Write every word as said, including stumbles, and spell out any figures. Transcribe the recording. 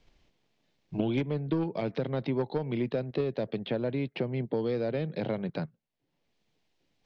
Mugimendu alternatiboko militante eta pentsalari Txomin Povedaren erranetan.